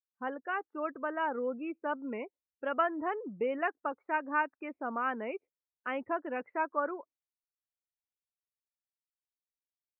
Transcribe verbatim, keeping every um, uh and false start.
हल्का चोट बला रोगी सभमे प्रबन्धन बेलक पक्षाघात के समान अछि, आँखिक रक्षा करू।